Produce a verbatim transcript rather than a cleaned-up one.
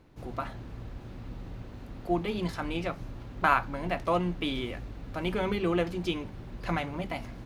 กูปะกูได้ยินคำนี้จากปากมึงตั้งแต่ต้นปีอ่ะตอนนี้กูยังไม่รู้เลยว่าจริงๆทำไมมึงไม่แต่ง